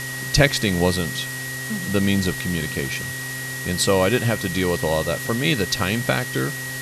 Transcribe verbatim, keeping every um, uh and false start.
texting wasn't the means of communication. And so I didn't have to deal with all of that. For me, the time factor